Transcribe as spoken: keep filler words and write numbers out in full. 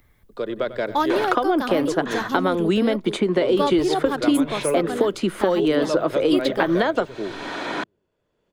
Common cancer among women between the ages fifteen and forty-four years of age. Another